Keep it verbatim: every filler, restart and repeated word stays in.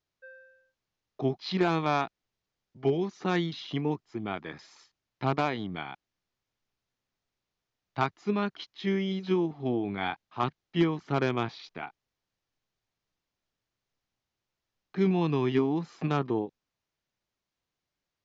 こちらは防災下妻です。ただいま竜巻注意情報が発表されました。雲の様子など